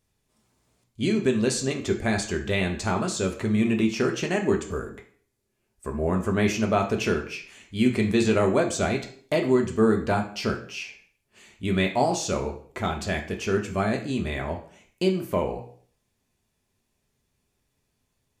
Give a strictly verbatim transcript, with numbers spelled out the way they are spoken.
You've been listening to Pastor Dan Thomas of Community Church in Edwardsburg. For more information about the church, you can visit our website, edwardsburg dot church. You may also contact the church via email, info